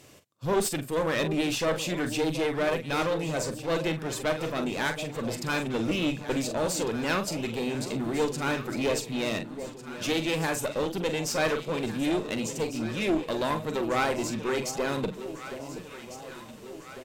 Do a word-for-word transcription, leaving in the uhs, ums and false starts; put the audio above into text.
Host and former N B A sharpshooter J J Redick not only has a plugged-in perspective on the action from his time in the league, but he's also announcing the games in real time for E S P N. J J has the ultimate insider point of view, and he's taking you along for the ride as he breaks down the